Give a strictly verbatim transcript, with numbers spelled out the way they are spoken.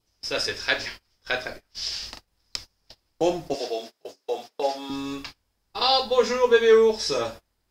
Ça, c'est très bien. Très, très bien. Pom, pom, pom, pom, pom, pom. Ah, bonjour, bébé ours.